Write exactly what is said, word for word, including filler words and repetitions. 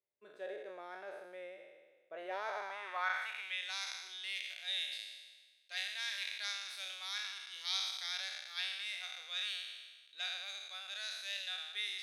रामचरितमानस में प्रयाग में वार्षिक मेलाक उल्लेख अछि। तहिना एकटा मुसलमान इतिहासकारक आईने अकबरी लगभग पंद्रह सए नब्बे